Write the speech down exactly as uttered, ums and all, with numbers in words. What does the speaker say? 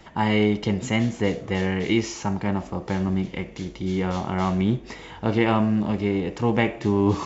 I can sense that there is some kind of a paranormal activity uh around me okay um okay throwback to